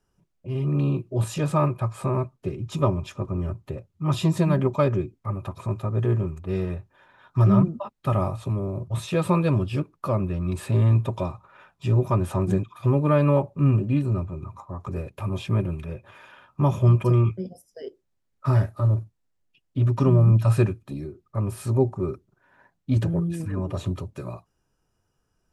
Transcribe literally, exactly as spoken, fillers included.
永遠にお寿司屋さんたくさんあって、市場も近くにあって、まあ、新鮮な魚介類、あの、たくさん食べれるんで、まあ、なんうん。だったら、その、お寿司屋さんでもじゅっ貫でにせんえんとか、じゅうご貫で3000うん。円とか、そのぐらいの、うん、リーズナブルな価格で楽しめるんで、まあ、めちゃく本当に、ちゃ安い。はい、あの、胃袋もうん。満たせるっていう、あの、すごくいいところですね、うん。私にとっては。